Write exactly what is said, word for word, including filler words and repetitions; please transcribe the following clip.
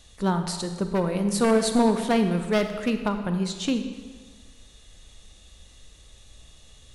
glanced at the boy and saw a small flame of red creep up on his cheek.